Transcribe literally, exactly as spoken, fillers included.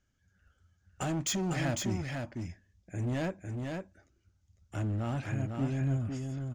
I'm too happy, I'm too happy, and yet, and yet, I'm not happy, I'm not happy enough. enough.